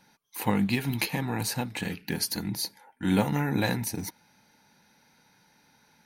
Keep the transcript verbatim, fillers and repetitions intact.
For a given camera subject distance, longer lenses